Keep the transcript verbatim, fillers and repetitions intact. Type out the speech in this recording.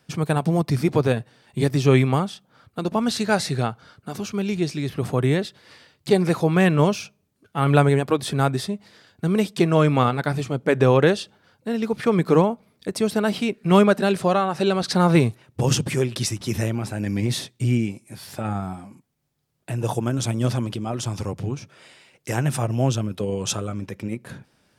και να πούμε οτιδήποτε για τη ζωή μας, να το πάμε σιγά σιγά. Να δώσουμε λίγες λίγες πληροφορίες και ενδεχομένως, αν μιλάμε για μια πρώτη συνάντηση, να μην έχει και νόημα να καθίσουμε πέντε ώρες, να είναι λίγο πιο μικρό, έτσι ώστε να έχει νόημα την άλλη φορά να θέλει να μας ξαναδεί. Πόσο πιο ελκυστικοί θα ήμασταν εμείς ή θα ενδεχομένως θα νιώθαμε και με άλλους ανθρώπους, εάν εφαρμόζαμε το salami technique